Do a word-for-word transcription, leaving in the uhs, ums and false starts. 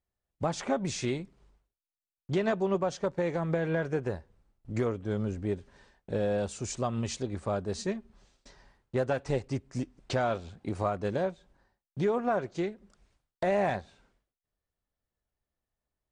Başka bir şey, gene bunu başka peygamberlerde de gördüğümüz bir e, suçlanmışlık ifadesi ya da tehditkar ifadeler. Diyorlar ki eğer